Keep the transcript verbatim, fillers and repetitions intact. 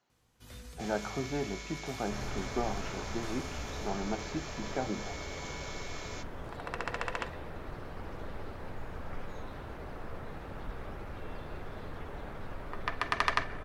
Elle a creusé les pittoresques gorges d'Erick dans le massif du Ferdinand.